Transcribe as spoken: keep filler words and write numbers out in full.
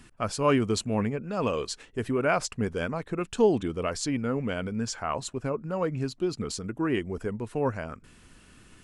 I saw you this morning at Nello's. If you had asked me then, I could have told you that I see no man in this house without knowing his business and agreeing with him beforehand.